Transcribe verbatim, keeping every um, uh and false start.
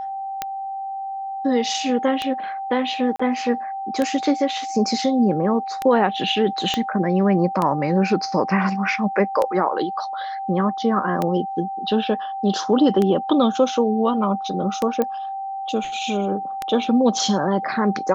对，是，但是但是但是，就是这些事情，其实你没有错呀，只是只是可能因为你倒霉，就是走在路上被狗咬了一口，你要这样安慰自己，就是你处理的也不能说是窝囊，只能说是，就是这是目前来看比较。